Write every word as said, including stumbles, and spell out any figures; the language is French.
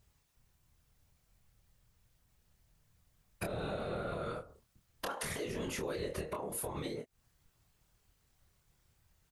Euh, pas très jeune, tu vois, il était pas enfant, mais